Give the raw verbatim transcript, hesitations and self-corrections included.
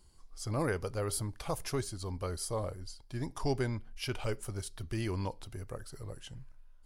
scenario, but there are some tough choices on both sides. Do you think Corbyn should hope for this to be or not to be a Brexit election?